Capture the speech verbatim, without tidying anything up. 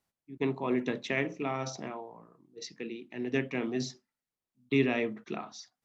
you can call it a child class, or basically another term is derived class.